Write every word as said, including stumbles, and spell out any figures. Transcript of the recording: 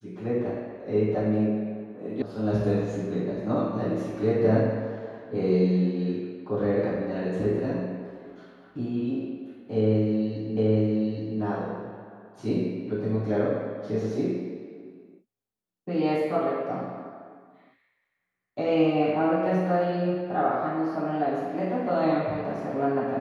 Bicicleta, eh, también, eh, yo son las tres disciplinas, ¿no? La bicicleta, el correr, caminar, etcétera, y el el nado, ¿sí? ¿Lo tengo claro? ¿Sí es así? Sí, es correcto. Eh, ahorita estoy trabajando solo en la bicicleta, todavía me falta hacerlo en natación.